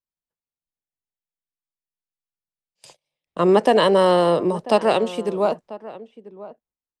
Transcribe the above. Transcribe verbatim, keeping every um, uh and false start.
عامةً أنا عامةً مضطرة أمشي أنا دلوقتي. مضطرة أمشي دلوقتي.